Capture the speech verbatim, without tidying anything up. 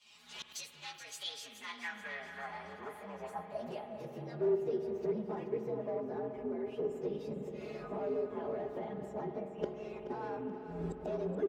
Just number stations, not number of uh, listeners or something. Yeah, just a number of stations. twenty-five percent of those are commercial stations are low power F Ms. Um, and